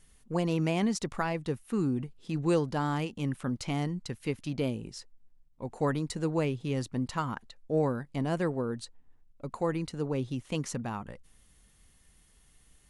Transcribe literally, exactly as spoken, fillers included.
When a man is deprived of food, he will die in from ten to fifty days, according to the way he has been taught, or, in other words, according to the way he thinks about it.